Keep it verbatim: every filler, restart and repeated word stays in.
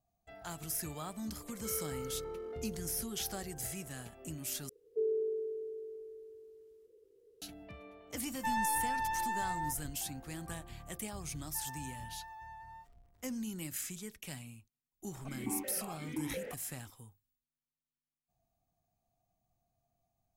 Abre o seu álbum de recordações e na sua história de vida e nos seus... A vida de um certo Portugal nos anos cinquenta até aos nossos dias. A menina é filha de quem? O romance pessoal de Rita Ferro.